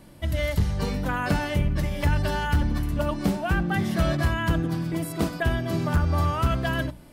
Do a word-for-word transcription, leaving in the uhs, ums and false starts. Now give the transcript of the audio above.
Um cara embriagado, louco, apaixonado, escutando uma moda.